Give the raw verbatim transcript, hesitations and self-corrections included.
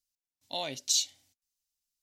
Oich.